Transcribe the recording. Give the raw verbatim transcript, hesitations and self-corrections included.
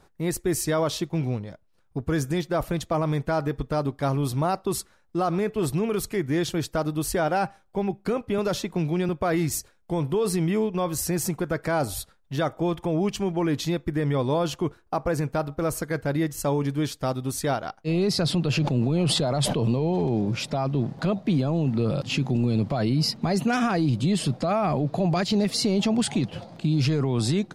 em especial a chikungunya. O presidente da Frente Parlamentar, deputado Carlos Matos, lamenta os números que deixam o estado do Ceará como campeão da chikungunya no país, com doze mil novecentos e cinquenta casos, de acordo com o último boletim epidemiológico apresentado pela Secretaria de Saúde do Estado do Ceará. Esse assunto da chikungunya, o Ceará se tornou o estado campeão da chikungunya no país, mas na raiz disso está o combate ineficiente ao mosquito, que gerou zika,